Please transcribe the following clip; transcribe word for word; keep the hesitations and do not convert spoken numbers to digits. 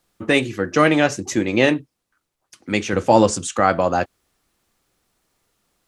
Thank you for joining us and tuning in. Make sure to follow, subscribe, all that.